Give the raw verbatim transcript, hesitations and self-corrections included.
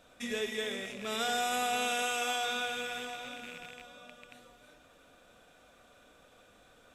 من